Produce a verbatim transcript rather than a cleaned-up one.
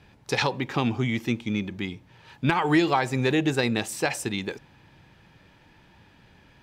to help become who you think you need to be, not realizing that it is a necessity that